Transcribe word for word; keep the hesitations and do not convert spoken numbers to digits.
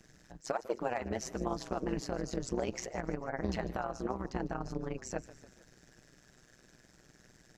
So I think what I miss the most about Minnesota is there's lakes everywhere, mm-hmm. ten thousand, over ten thousand lakes.